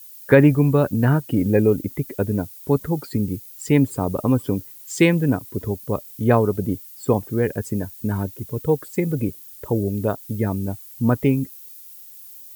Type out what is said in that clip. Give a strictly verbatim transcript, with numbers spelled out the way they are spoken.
ꯀꯔꯤꯒꯨꯝꯕ ꯅꯍꯥꯛꯀꯤ ꯂꯂꯣꯜ ꯏꯇꯤꯛ ꯑꯗꯨꯅ ꯄꯣꯠꯊꯣꯛꯁꯤꯡꯒꯤ ꯁꯦꯝ ꯁꯥꯕ ꯑꯃꯁꯨꯡ ꯁꯦꯝꯗꯨꯅ ꯄꯨꯊꯣꯛꯄ ꯌꯥꯎꯔꯕꯗꯤ ꯁꯣꯐꯠꯋꯦꯌꯔ ꯑꯁꯤꯅ ꯅꯍꯥꯛꯀꯤ ꯄꯣꯠꯊꯣꯛ ꯁꯦꯝꯕꯒꯤ ꯊꯧꯑꯣꯡꯗ ꯌꯥꯝꯅ ꯃꯇꯦꯡ